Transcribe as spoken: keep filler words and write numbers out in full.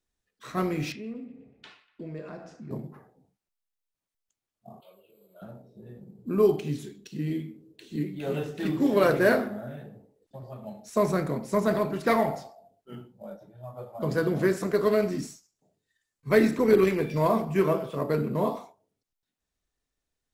חמישים ומעט יום. לא, כי couvre la terre, cent cinquante. cent cinquante plus quarante. Donc ça nous fait cent quatre-vingt-dix. Vaïskor Elohim et Noach, Dieu se rappelle de Noach.